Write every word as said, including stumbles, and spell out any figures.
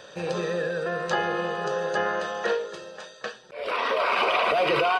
Thank you, Doc.